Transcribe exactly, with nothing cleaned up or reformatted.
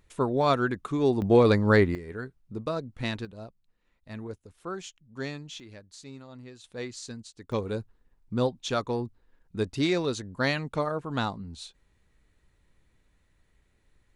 for water to cool the boiling radiator, the bug panted up, and with the first grin she had seen on his face since Dakota, Milt chuckled, "The Teal is a grand car for mountains."